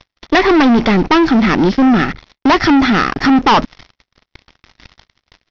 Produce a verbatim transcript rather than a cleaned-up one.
แล้วทำไมมีการตั้งคำถามนี้ขึ้นมาและคำถามคำตอบ